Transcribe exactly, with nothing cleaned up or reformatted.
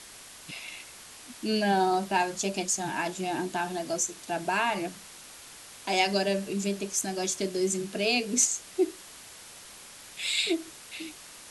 Não, tava, tinha que adicionar, adiantar os negócios do trabalho. Aí agora eu inventei com esse negócio de ter dois empregos.